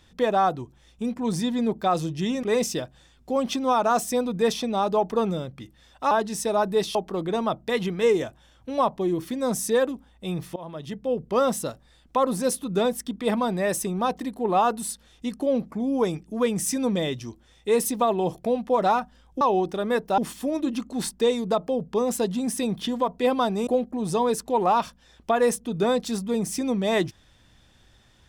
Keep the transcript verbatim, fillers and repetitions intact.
esperado, inclusive no caso de inadimplência, continuará sendo destinado ao Pronamp. A A D será destinada ao programa Pé de Meia, um apoio financeiro em forma de poupança para os estudantes que permanecem matriculados e concluem o ensino médio. Esse valor comporá a outra metade, o fundo de custeio da poupança de incentivo à permanente conclusão escolar para estudantes do ensino médio.